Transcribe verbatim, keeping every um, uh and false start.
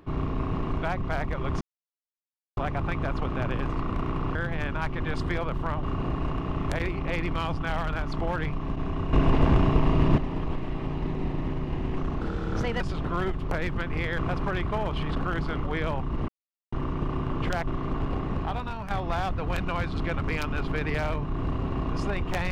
backpack, it looks like. I think that's what that is. And I can just feel it from eighty, eighty miles an hour on that Sporty. See, this is grooved pavement here. That's pretty cool. She's cruising wheel track. I don't know how loud the wind noise is going to be on this video. This thing came